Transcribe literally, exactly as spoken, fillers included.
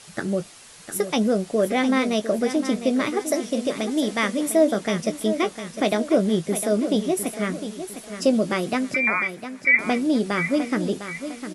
Sức ảnh hưởng của drama này cộng với chương trình khuyến mãi hấp dẫn khiến tiệm bánh mì bà Huynh rơi vào cảnh chật kín khách, phải đóng cửa nghỉ từ sớm vì hết sạch hàng. Trên một bài đăng, bánh mì bà Huynh khẳng định